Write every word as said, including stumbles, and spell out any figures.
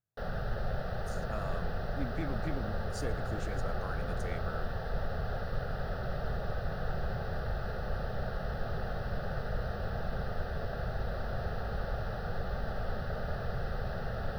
Um, people people say the cliches about burning the taper.